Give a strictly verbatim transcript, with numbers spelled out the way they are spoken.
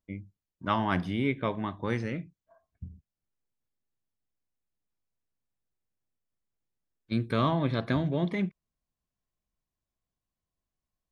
Dá uma dica, alguma coisa aí? Então, já tem um bom tempo.